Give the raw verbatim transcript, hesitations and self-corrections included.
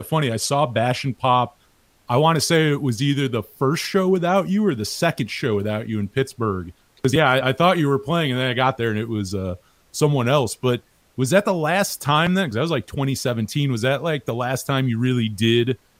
funny. I saw Bash and Pop. I want to say it was either the first show without you or the second show without you in Pittsburgh. Because, yeah, I, I thought you were playing, and then I got there, and it was uh, someone else. But was that the last time then? Because that was like twenty seventeen. Was that like the last time you really did